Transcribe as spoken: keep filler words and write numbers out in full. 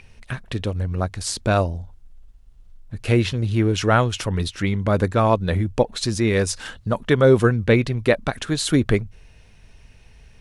acted on him like a spell. Occasionally he was roused from his dream by the gardener, who boxed his ears, knocked him over, and bade him get back to his sweeping.